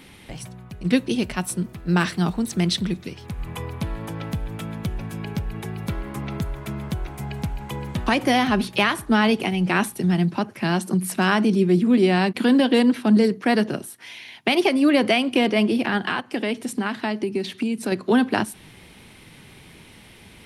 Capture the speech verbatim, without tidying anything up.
Recht. Denn glückliche Katzen machen auch uns Menschen glücklich. Heute habe ich erstmalig einen Gast in meinem Podcast und zwar die liebe Julia, Gründerin von Little Predators. Wenn ich an Julia denke, denke ich an artgerechtes, nachhaltiges Spielzeug ohne Plastik.